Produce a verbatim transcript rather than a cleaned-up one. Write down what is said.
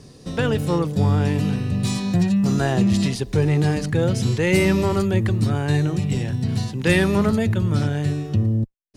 belly full of wine. Her Majesty's a pretty nice girl. Someday I'm gonna make her mine. Oh yeah, someday I'm gonna make her mine.